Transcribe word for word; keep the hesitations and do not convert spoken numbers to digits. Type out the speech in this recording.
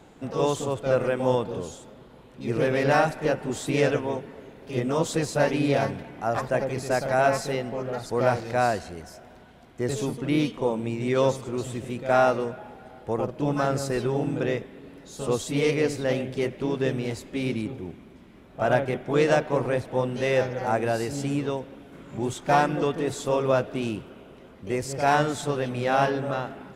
Espantosos terremotos, y revelaste a tu siervo que no cesarían hasta que sacasen por las calles. Te suplico, mi Dios crucificado, por tu mansedumbre, sosiegues la inquietud de mi espíritu, para que pueda corresponder agradecido, buscándote solo a ti, descanso de mi alma